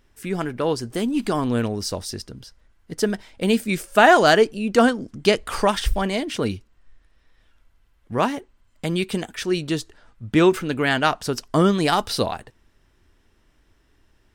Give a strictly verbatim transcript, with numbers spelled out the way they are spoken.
a few hundred dollars, and then you go and learn all the soft systems. It's a, and if you fail at it, you don't get crushed financially, right? And you can actually just build from the ground up, so it's only upside.